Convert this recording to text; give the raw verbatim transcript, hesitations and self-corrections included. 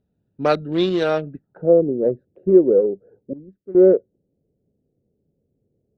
Madrina becoming a squirrel whisperer